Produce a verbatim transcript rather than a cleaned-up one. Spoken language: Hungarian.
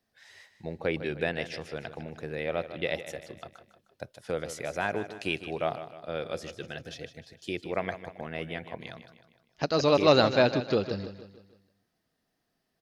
munkaidőben egy sofőrnek a munkaidője alatt ugye egyszer tudnak. Tehát fölveszi az árut, két óra, az is döbbenetes egyébként, hogy két óra megpakolni egy ilyen kamiont. Hát az alatt lazán fel tud tölteni.